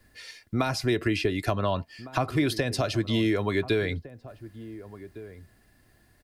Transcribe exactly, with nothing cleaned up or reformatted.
Massively appreciate you coming on. How can people stay in touch with you and what you're doing?